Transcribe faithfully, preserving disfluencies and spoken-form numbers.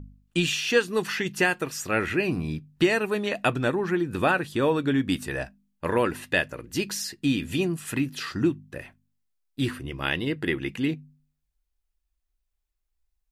Исчезнувший театр сражений первыми обнаружили два археолога-любителя – Рольф Петер Дикс и Винфрид Шлютте. Их внимание привлекли